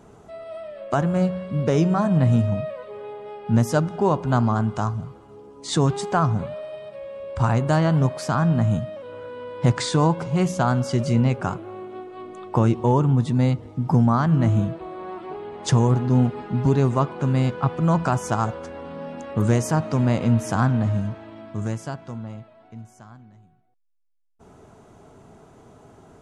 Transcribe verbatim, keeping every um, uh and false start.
पर मैं बेईमान नहीं हूं। मैं सबको अपना मानता हूं, सोचता हूं, फायदा या नुकसान नहीं, एक शौक है शान से जीने का, कोई और मुझ में गुमान नहीं। छोड़ दूं बुरे वक्त में अपनों का साथ, वैसा तो मैं इंसान नहीं, वैसा तो मैं इंसान नहीं।